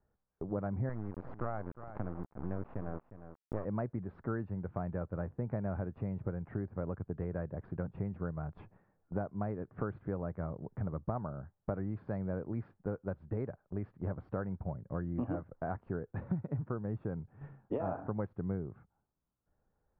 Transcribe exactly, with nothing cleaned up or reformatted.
what I'm hearing you describe is kind of a notion of, yeah, it might be discouraging to find out that I think I know how to change, but in truth, if I look at the data, I actually don't change very much. That might at first feel like a kind of a bummer, but are you saying that at least the, that's data? At least you have a starting point, or you mm-hmm. have accurate information yeah. uh, from which to move?